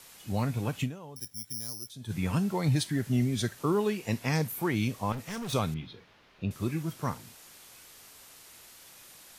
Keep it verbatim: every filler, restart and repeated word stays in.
wanted to let you know that you can now listen to the ongoing history of new music early and ad-free on Amazon Music, included with Prime.